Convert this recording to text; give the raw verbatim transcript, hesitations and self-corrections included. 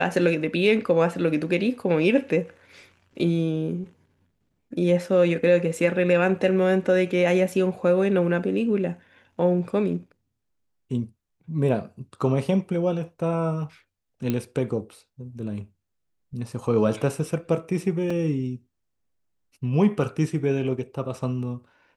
hacer lo que te piden, como hacer lo que tú querís, como irte. Y, y eso yo creo que sí es relevante el momento de que haya sido un juego y no una película o un cómic. Y mira, como ejemplo igual está el Spec Ops de la ese juego igual te hace ser partícipe y muy partícipe de lo que está pasando